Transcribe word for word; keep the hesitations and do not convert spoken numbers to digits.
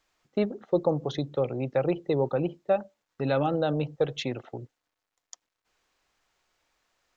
Steve fue compositor, guitarrista y vocalista de la banda míster Cheerful.